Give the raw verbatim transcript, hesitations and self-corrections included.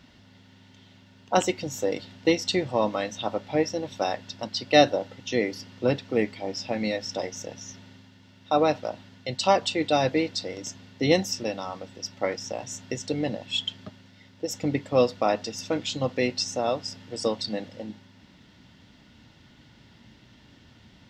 As you can see, these two hormones have opposing effect and together produce blood glucose homeostasis. However, in type two diabetes, the insulin arm of this process is diminished. This can be caused by dysfunctional beta cells, resulting in, in